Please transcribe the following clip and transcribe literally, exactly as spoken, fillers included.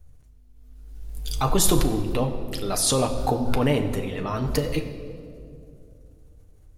A questo punto, la sola componente rilevante è